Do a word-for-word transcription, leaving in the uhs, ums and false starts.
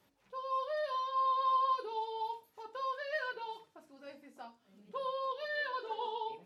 Toréador, pas toréador, parce que vous avez fait ça. Toréador.